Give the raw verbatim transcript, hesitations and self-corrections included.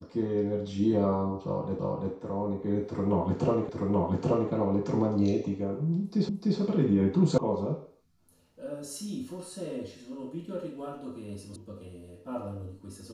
Che energia, non so, le no, elettronica, elettro no, elettronica elettro no, elettronica no, elettromagnetica, non ti, non ti saprei dire, tu sai cosa? Eh, sì, forse ci sono video al riguardo che si sviluppa che parlano di questa